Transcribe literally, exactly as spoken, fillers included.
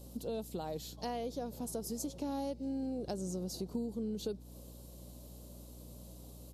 und äh, Fleisch. Äh, ich auch fast auf Süßigkeiten, also sowas wie Kuchen, Chips.